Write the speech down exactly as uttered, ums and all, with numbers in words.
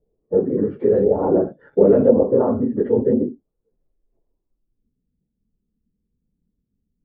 ما بيقولوش كده ليه على، ولا انت لما بتلعب بيس بتقوم تنجز؟